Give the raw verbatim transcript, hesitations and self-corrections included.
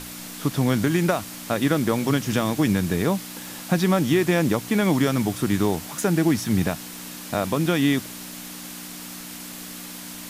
소통을 늘린다, 이런 명분을 주장하고 있는데요. 하지만 이에 대한 역기능을 우려하는 목소리도 확산되고 있습니다. 먼저 이